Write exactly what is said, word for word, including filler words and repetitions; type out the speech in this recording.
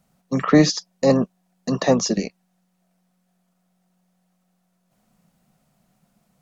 increased in intensity.